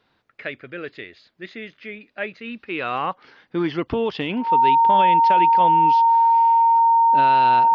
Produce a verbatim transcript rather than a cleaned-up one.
capabilities. This is G eight E P R, who is reporting for the Pine Telecoms uh,